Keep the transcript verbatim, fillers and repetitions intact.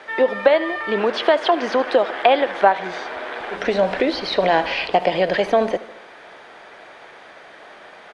urbaine, les motivations des auteurs, elles, varient. De plus en plus, et sur la, la période récente,